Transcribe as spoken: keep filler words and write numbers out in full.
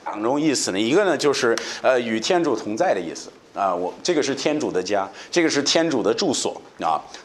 两种意思呢，一个呢就是呃与天主同在的意思啊，我这个是天主的家，这个是天主的住所啊。